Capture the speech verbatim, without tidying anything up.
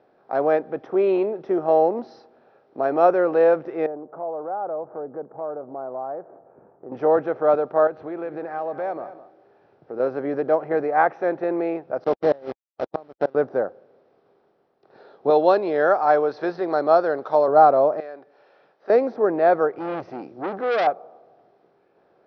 I went between two homes. My mother lived in Colorado for a good part of my life, in Georgia for other parts. We lived in Alabama. For those of you that don't hear the accent in me, that's okay. I promise I lived there. Well, one year I was visiting my mother in Colorado, and things were never easy. We grew up